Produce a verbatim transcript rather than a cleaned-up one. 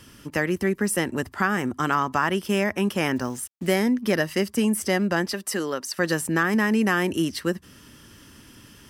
thirty-three percent with Prime on all body care and candles. Then get a fifteen-stem bunch of tulips for just nine ninety-nine each with